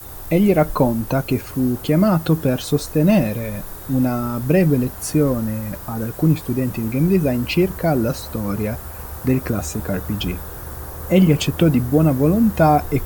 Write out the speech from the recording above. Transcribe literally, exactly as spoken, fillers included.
Egli racconta che fu chiamato per sostenere una breve lezione ad alcuni studenti di game design circa la storia del Classic R P G. Egli accettò di buona volontà e